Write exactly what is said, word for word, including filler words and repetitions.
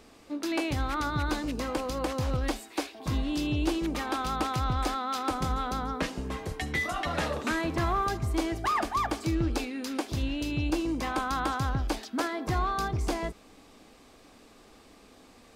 Cumpleaños, Kinga. My dog says to you, Kinga. My dog says